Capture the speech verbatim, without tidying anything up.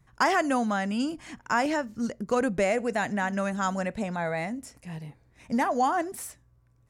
I had no money. I have go to bed without not knowing how I'm going to pay my rent. Got it. And not once.